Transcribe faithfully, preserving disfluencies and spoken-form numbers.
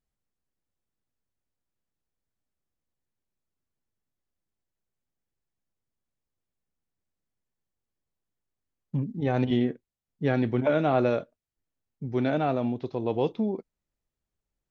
يعني يعني بناء على بناء على متطلباته.